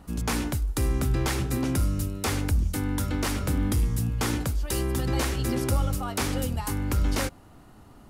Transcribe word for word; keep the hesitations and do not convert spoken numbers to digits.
Treats, but they'd be disqualified for doing that.